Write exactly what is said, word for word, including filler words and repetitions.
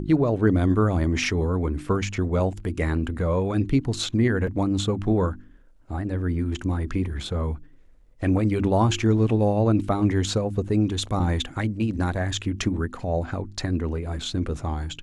You well remember, I am sure, when first your wealth began to go, and people sneered at one so poor. I never used my Peter so. And when you'd lost your little all and found yourself a thing despised, I need not ask you to recall how tenderly I sympathized.